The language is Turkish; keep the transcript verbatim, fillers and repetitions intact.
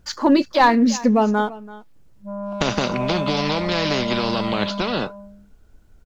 komik gelmişti bana. Bu Gongamya ile ilgili olan maç değil mi?